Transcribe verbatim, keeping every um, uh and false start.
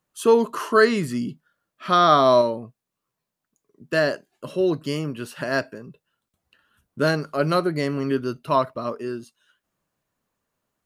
so crazy how that whole game just happened. Then another game we need to talk about is